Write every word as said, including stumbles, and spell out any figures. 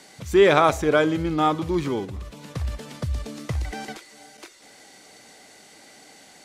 Se errar, será eliminado do jogo.